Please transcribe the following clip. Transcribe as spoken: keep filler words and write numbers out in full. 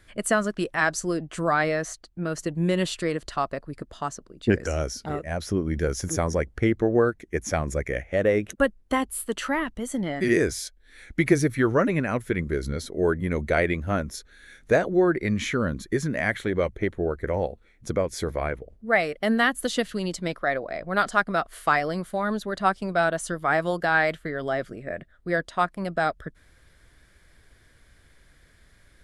It sounds like the absolute driest, most administrative topic we could possibly choose. It does. Uh, it absolutely does. It sounds like paperwork. It sounds like a headache. But that's the trap, isn't it? It is. Because if you're running an outfitting business or, you know, guiding hunts, that word insurance isn't actually about paperwork at all. It's about survival. Right. And that's the shift we need to make right away. We're not talking about filing forms. We're talking about a survival guide for your livelihood. We are talking about